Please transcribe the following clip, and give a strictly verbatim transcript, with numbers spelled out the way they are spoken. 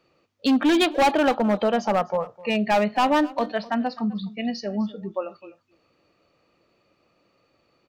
Incluye cuatro locomotoras a vapor, que encabezaban otras tantas composiciones según su tipología.